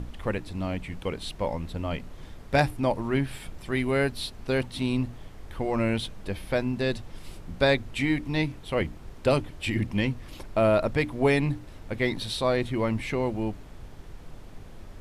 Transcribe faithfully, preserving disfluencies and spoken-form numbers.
credit to Nige, you got it spot on tonight. Beth, not Roof, three words, thirteen corners defended. Beg Dewdney, sorry, Doug Dewdney, uh, a big win against a side who I'm sure will